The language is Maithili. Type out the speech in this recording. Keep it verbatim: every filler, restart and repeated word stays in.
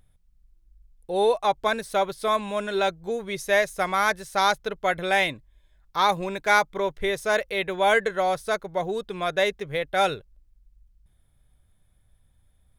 ओ अपन सबसँ मोनलग्गू विषय समाजशास्त्र पढ़लनि आ हुनका प्रोफेसर एडवर्ड रॉसक बहुत मदति भेटल।